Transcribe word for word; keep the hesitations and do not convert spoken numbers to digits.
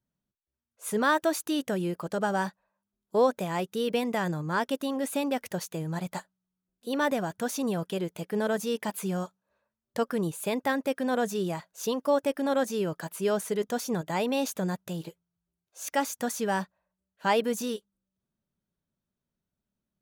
スマートシティという言葉は大手 アイティー ベンダーのマーケティング戦略として生まれた。今では都市におけるテクノロジー活用、特に先端テクノロジーや新興テクノロジーを活用する都市の代名詞となっている。しかし都市は ファイブジー